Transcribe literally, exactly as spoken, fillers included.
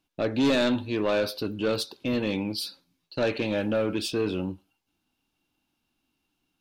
Again, he lasted just innings, taking a no decision.